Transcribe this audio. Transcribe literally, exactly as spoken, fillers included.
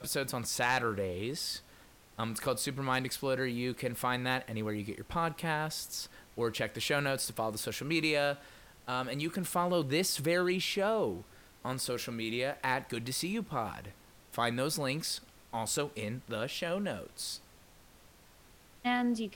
episodes on Saturdays. Um, it's called Super Mind Exploder. You can find that anywhere you get your podcasts, or check the show notes to follow the social media. Um, and you can follow this very show on social media at Good to See You Pod. Find those links also in the show notes. And you